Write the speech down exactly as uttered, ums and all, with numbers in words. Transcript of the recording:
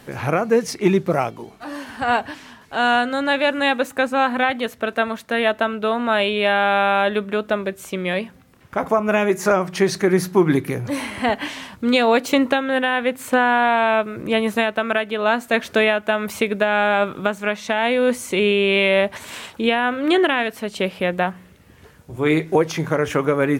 Hradec или Прагу? Ну, наверное, я бы сказала Градец, потому что я там дома, и я люблю там быть с семьей. Как вам нравится в Чешской Республике? Мне очень там нравится. Я не знаю, я там родилась, так что я там всегда возвращаюсь. И я... мне нравится Чехия, да. Вы очень хорошо говорите